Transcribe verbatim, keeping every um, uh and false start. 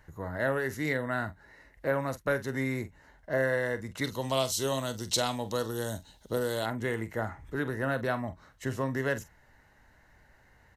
È, sì, è una, è una specie di, eh, di circonvallazione, diciamo, per, per Angelica, perché noi abbiamo, ci sono diversi